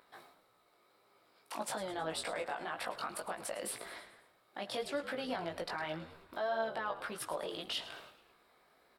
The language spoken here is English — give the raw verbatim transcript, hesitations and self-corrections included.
I'll tell you another story about natural consequences. My kids were pretty young at the time, uh, about preschool age.